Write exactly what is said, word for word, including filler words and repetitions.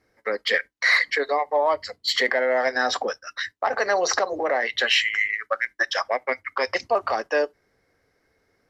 project 所以讲我直接跟人家说的把可能我是干么过来就是把那个讲话把个你不搞的